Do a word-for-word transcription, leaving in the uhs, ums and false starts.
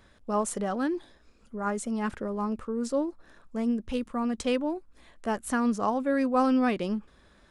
Well, said Ellen, rising after a long perusal, laying the paper on the table, that sounds all very well in writing,